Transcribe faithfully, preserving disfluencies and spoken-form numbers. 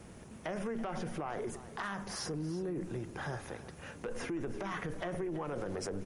Every butterfly is absolutely perfect, but through the back of every one of them is a